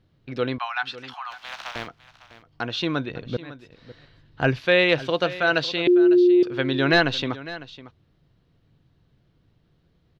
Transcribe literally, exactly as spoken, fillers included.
גדולים בעולם שהצליחו להוביל אחריהם. אנשים מדהים, אלפי, עשרות אלפי אנשים ומיליוני אנשים.